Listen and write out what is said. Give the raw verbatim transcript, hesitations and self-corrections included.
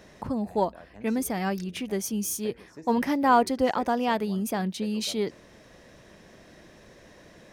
困惑，人们想要一致的信息。我们看到，这对澳大利亚的影响之一是